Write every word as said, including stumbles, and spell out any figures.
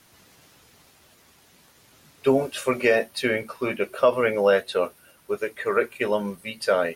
Don't forget to include a covering letter with a curriculum vitae.